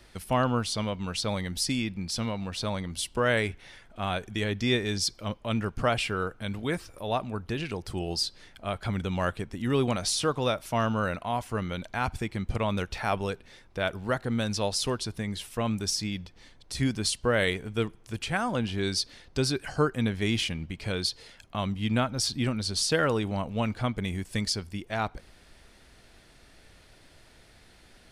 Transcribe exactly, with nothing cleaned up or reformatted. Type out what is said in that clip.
the farmers. Some of them are selling them seed, and some of them are selling them spray. Uh, the idea is uh, under pressure, and with a lot more digital tools uh, coming to the market, that you really want to circle that farmer and offer them an app they can put on their tablet that recommends all sorts of things from the seed to the spray. The the challenge is, does it hurt innovation? Because um, you not nece- you don't necessarily want one company who thinks of the app